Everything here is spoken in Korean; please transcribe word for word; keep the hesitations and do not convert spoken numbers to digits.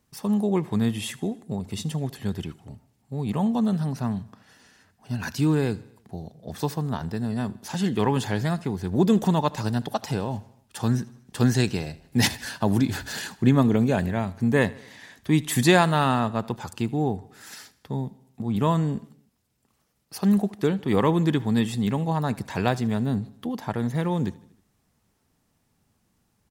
선곡을 보내주시고 뭐 이렇게 신청곡 들려드리고 뭐 이런 거는 항상 그냥 라디오에 뭐 없어서는 안 되는 그냥 사실 여러분 잘 생각해 보세요. 모든 코너가 다 그냥 똑같아요. 전, 전 세계. 네. 아, 우리, 우리만 그런 게 아니라. 근데 또 이 주제 하나가 또 바뀌고 또 뭐 이런 선곡들 또 여러분들이 보내주신 이런 거 하나 이렇게 달라지면은 또 다른 새로운 느낌